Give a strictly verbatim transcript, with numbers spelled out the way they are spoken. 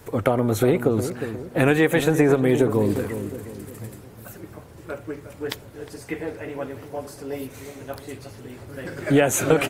autonomous vehicles, energy efficiency is a major goal there. But we, we'll just give anyone who wants to leave an opportunity to leave. Yes, okay.